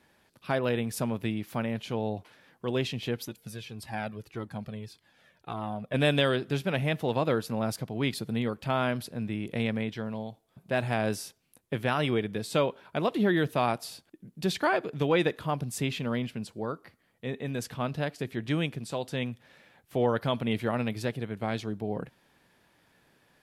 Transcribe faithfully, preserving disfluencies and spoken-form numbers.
highlighting some of the financial relationships that physicians had with drug companies. Um, and then there, there's been a handful of others in the last couple of weeks with the New York Times and the A M A Journal that has evaluated this. So I'd love to hear your thoughts. Describe the way that compensation arrangements work in, in this context. If you're doing consulting for a company, if you're on an executive advisory board.